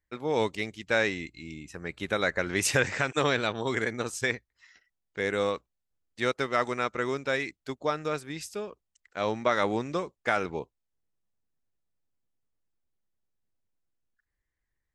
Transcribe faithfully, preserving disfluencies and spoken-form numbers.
calvo o quién quita y, y se me quita la calvicie dejándome la mugre, no sé. Pero yo te hago una pregunta ahí. ¿Tú cuándo has visto a un vagabundo calvo?